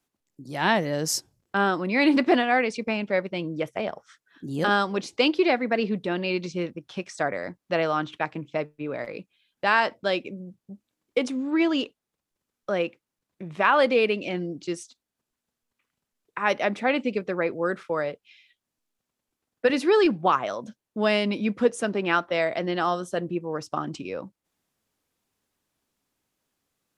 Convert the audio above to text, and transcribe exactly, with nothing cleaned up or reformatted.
Yeah, it is. Uh, when you're an independent artist, you're paying for everything yourself. Yep. Um, which thank you to everybody who donated to the Kickstarter that I launched back in February. That like, it's really like validating and just, I, I'm trying to think of the right word for it, but it's really wild when you put something out there and then all of a sudden people respond to you.